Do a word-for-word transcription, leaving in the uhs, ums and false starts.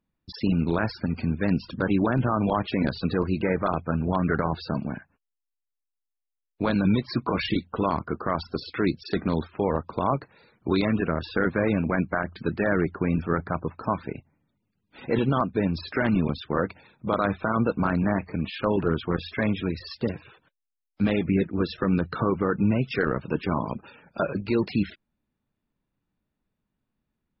Seemed less than convinced, but he went on watching us until he gave up and wandered off somewhere. When the Mitsukoshi clock across the street signaled four o'clock, we ended our survey and went back to the Dairy Queen for a cup of coffee. It had not been strenuous work, but I found that my neck and shoulders were strangely stiff. Maybe it was from the covert nature of the job, a guilty